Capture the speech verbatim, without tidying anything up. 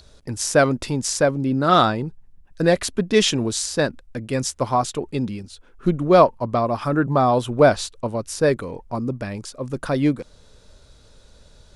In seventeen seventy-nine, an expedition was sent against the hostile Indians who dwelt about a hundred miles west of Otsego on the banks of the Cayuga.